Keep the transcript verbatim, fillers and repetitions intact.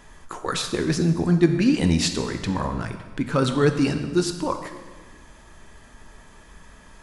Of course, there isn't going to be any story tomorrow night because we're at the end of this book.